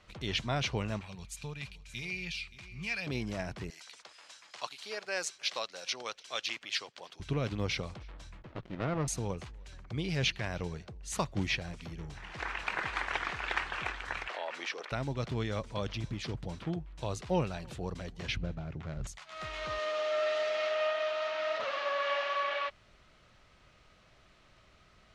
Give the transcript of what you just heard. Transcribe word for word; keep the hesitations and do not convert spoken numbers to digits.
és máshol nem hallott sztorik, és nyereményjáték. Aki kérdez, Stadler Zsolt, a gé pé shop pont hu tulajdonosa. Aki válaszol, Méhes Károly, szakújságíró. A műsor támogatója a gé pé shop pont hu, az online Form egyes webáruház.